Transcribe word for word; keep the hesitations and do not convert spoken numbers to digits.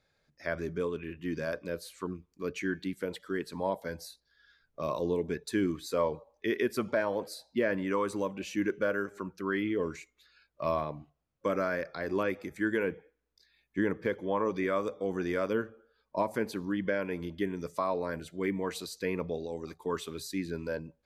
have the ability to do that. And that's from let your defense create some offense uh, a little bit too. So it, it's a balance. Yeah. And you'd always love to shoot it better from three or, um, but I, I like, if you're going to, if you're going to pick one or the other over the other, offensive rebounding and getting to the foul line is way more sustainable over the course of a season than